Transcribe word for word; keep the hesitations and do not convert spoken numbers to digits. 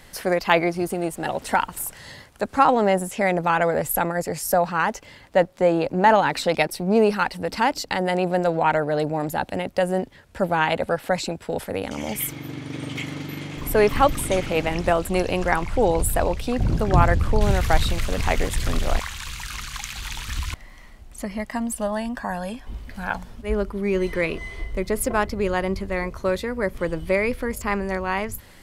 for the tigers using these metal troughs. The problem is, is here in Nevada where the summers are so hot that the metal actually gets really hot to the touch, and then even the water really warms up and it doesn't provide a refreshing pool for the animals. So we've helped Safe Haven build new in-ground pools that will keep the water cool and refreshing for the tigers to enjoy. So here comes Lily and Carly. Wow, they look really great. They're just about to be let into their enclosure where for the very first time in their lives,